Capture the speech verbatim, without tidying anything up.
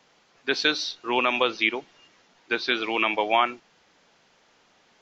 This is row number zero. This is row number one.